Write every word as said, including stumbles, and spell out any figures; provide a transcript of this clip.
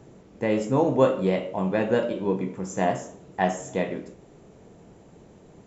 There is no word yet on whether it will be processed as scheduled.